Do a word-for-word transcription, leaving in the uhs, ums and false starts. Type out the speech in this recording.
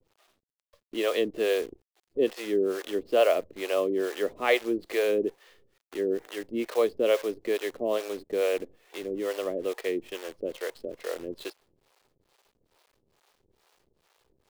you know, into into your, your setup. You know, your your hide was good, your your decoy setup was good, your calling was good. You know, you're in the right location, et cetera, et cetera. And it's just